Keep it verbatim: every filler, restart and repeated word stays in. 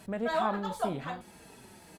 ไม่ได้ทำสี่ห้า